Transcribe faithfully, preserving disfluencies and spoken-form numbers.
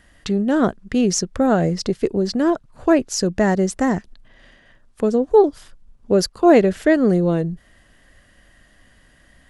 Do not be surprised if it was not quite so bad as that, for the wolf was quite a friendly one.